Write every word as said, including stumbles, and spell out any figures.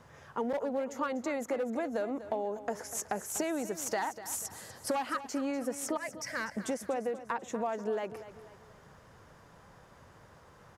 And what we want to try and do is get a rhythm or a, a series of steps. So I had to use a slight tap just where the actual rider leg